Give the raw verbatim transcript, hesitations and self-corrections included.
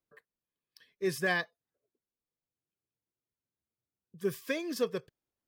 is that the things of the